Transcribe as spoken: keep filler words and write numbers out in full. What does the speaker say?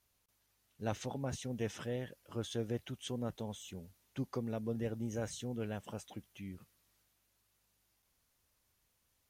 La formation des frères recevait toute son attention, tout comme la modernisation de l'infrastructure.